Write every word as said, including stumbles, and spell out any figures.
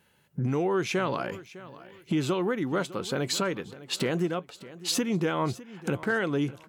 Nor shall I. He is already restless and excited, standing up, sitting down, and apparently